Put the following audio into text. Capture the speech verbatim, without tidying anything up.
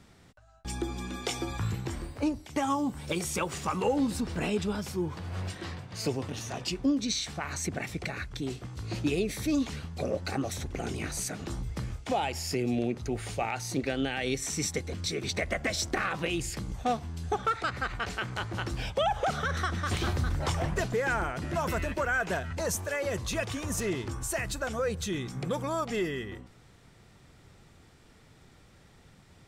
Então, esse é o famoso prédio azul. Só vou precisar de um disfarce pra ficar aqui. E, enfim, colocar nosso plano em ação. Vai ser muito fácil enganar esses detetives detestáveis. T P A, nova temporada. Estreia dia quinze, sete da noite, no Globo.